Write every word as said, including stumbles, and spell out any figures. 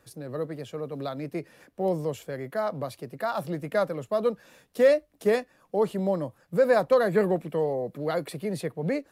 στην Ευρώπη και σε όλο τον πλανήτη, ποδοσφαιρικά, μπασκετικά, αθλητικά τέλος πάντων και, και όχι μόνο. Βέβαια τώρα Γιώργο που, το, που ξεκίνησε η εκπομπή,